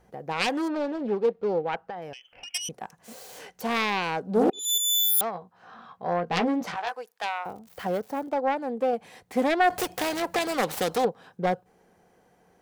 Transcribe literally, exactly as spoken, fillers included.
나누면은 요게 또 왔다예요. 자, 농 어, 나는 잘하고 있다. 다이어트 한다고 하는데 드라마틱한 효과는 없어도 몇